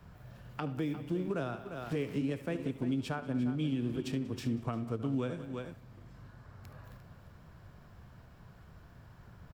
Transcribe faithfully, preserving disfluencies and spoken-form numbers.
avventura che in effetti è cominciata nel millenovecentocinquantadue